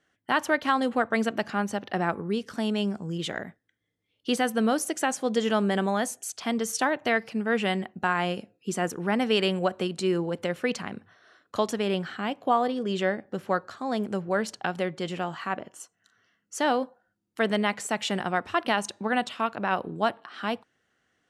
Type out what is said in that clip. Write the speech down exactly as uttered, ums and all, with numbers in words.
That's where Cal Newport brings up the concept about reclaiming leisure. He says the most successful digital minimalists tend to start their conversion by, he says, renovating what they do with their free time, cultivating high-quality leisure before culling the worst of their digital habits. So, for the next section of our podcast, we're going to talk about what high